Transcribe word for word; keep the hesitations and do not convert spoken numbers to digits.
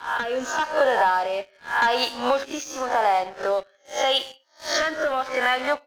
hai un sacco da dare, hai moltissimo talento, sei cento volte meglio